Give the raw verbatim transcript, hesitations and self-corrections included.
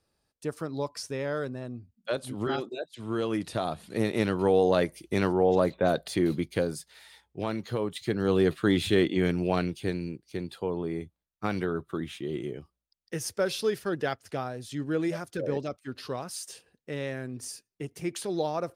different looks there. And then that's real. That's really tough in, in a role like in a role like that too, because one coach can really appreciate you and one can can totally underappreciate you. Especially for depth guys, you really have to build up your trust, and it takes a lot of